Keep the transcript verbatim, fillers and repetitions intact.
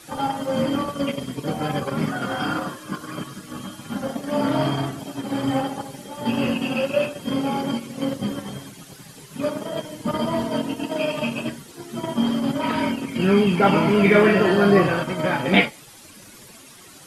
Yung dapat yung gawin ito kung ano yun.